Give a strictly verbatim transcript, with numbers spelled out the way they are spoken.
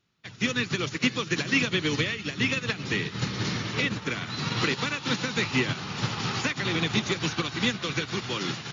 Acciones de los equipos de la Liga B B V A y la Liga Adelante. Entra, prepara tu estrategia. Sácale beneficio a tus conocimientos del fútbol.